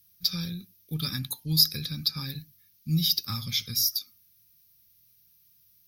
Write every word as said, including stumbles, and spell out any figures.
Teil oder ein Großelternteil nicht arisch ist.